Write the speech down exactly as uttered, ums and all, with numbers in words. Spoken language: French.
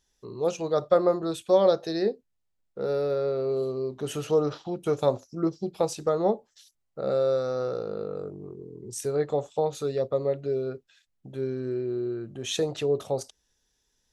Moi, je regarde pas même le sport à la télé, euh, que ce soit le foot, enfin le foot principalement. Euh, c'est vrai qu'en France, il y a pas mal de, de, de chaînes qui retranscrivent